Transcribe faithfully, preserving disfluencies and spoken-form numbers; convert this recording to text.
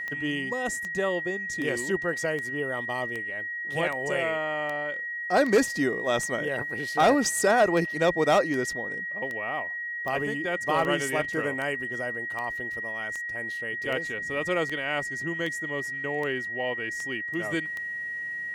to be must delve into. Yeah, super excited to be around Bobby again. Can't what, wait. Uh, I missed you last night. Yeah, for sure. I was sad waking up without you this morning. Oh, wow. Bobby, I think that's Bobby right slept through the night because I've been coughing for the last ten straight days. Gotcha. So that's what I was going to ask is who makes the most noise while they sleep? Who's no. the